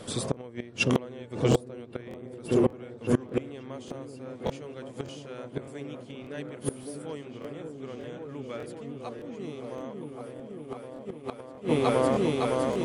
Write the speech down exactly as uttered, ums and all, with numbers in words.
systemowi szkolenia i wykorzystaniu tej infrastruktury w Lublinie ma szansę osiągać wyższe wyniki najpierw w swoim gronie, w gronie lubelskim, a później ma